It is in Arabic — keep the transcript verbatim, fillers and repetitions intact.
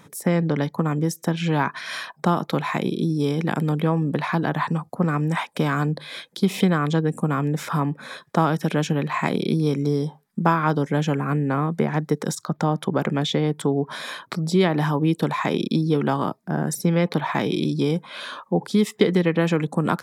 تساعده ليكون عم يسترجع طاقته الحقيقية، لأنه اليوم بالحلقة رح نكون عم نحكي عن كيف فينا عن جد نكون عم نفهم طاقة الرجل الحقيقية اللي بعدوا الرجل عنا بعدة إسقاطات وبرمجات وتضييع لهويته الحقيقية ولسماته الحقيقية، وكيف بيقدر الرجل يكون أكثر